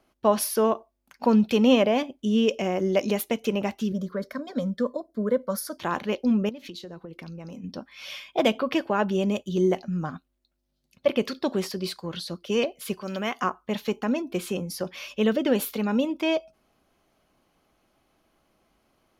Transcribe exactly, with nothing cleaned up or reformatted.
posso contenere i, eh, gli aspetti negativi di quel cambiamento, oppure posso trarre un beneficio da quel cambiamento. Ed ecco che qua viene il ma. Perché tutto questo discorso, che secondo me ha perfettamente senso e lo vedo estremamente